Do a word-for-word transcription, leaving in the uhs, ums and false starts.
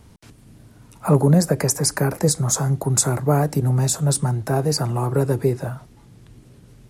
Algunes d'aquestes cartes no s'han conservat i només són esmentades en l'obra de Beda.